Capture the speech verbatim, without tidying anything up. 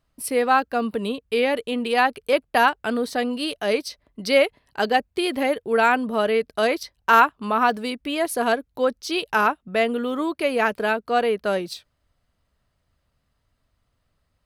सेवा company air इंडियाक एकटा अनुषंगी अछि जे अगत्ती धरि उड़ान भरैत अछि आ महाद्वीपीय शहर कोच्चि आ बेंगलुरु के यात्रा करैत अछि।